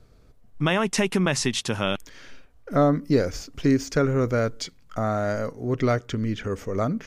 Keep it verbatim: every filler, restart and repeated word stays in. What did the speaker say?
May I take a message to her? Um, yes, please tell her that I would like to meet her for lunch